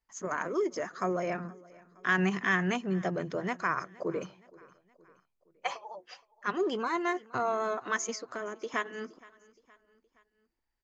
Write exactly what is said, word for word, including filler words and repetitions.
Selalu aja kalau yang aneh-aneh minta bantuannya ke aku deh. Eh, kamu gimana? Eh, masih suka latihan